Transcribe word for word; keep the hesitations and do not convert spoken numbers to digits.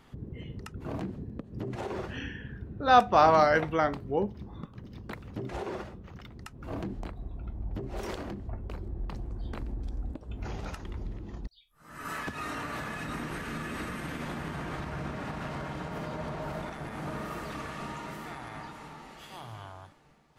La pava, en plan, wow.